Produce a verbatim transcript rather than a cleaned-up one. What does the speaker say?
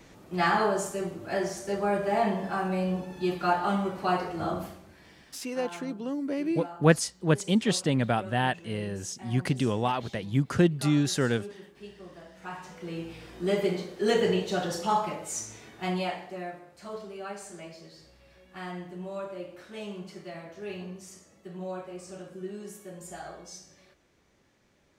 now as they, as they were then. I mean, you've got unrequited love. See that tree bloom, baby? What's what's interesting about that is you could do a lot with that. You could do sort of people that practically live in live in each other's pockets, and yet they're totally isolated. And the more they cling to their dreams, the more they sort of lose themselves.